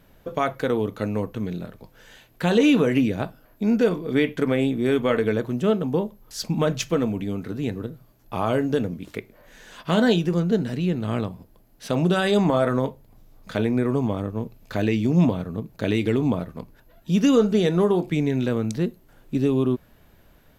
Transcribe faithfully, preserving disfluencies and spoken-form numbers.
பார்க்குற ஒரு கண்ணோட்டம் எல்லாருக்கும். கலை வழியாக இந்த வேற்றுமை வேறுபாடுகளை கொஞ்சம் நம்ம ஸ்மஜ் பண்ண முடியுன்றது என்னோட ஆழ்ந்த நம்பிக்கை. ஆனால் இது வந்து நிறைய நாளாகும். சமுதாயம் மாறணும், கலைஞர்களும் மாறணும், கலையும் மாறணும், கலைகளும் மாறணும். இது வந்து என்னோட ஒப்பீனியனில் வந்து இது ஒரு